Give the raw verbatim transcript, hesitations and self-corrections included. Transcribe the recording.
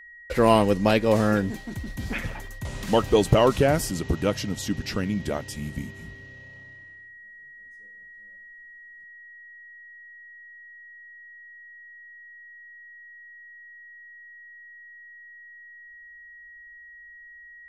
Strong with Mike O'Hearn. Mark Bell's Powercast is a production of super training dot t v.